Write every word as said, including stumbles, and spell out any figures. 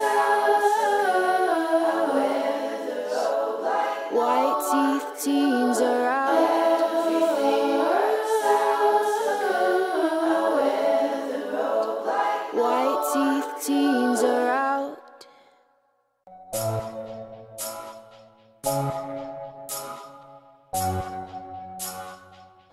White teeth, teens are out. White teeth, teens are out.